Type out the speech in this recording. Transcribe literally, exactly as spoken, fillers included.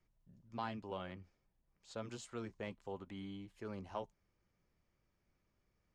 mind-blowing. So I'm just really thankful to be feeling healthy.